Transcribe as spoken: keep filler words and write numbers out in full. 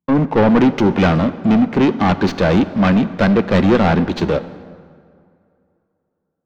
Comedy ട്രൂപ്പിലാണ് mimicry ആർട്ടിസ്റ്റായി മണി തന്റെ career ആരംഭിച്ചത്.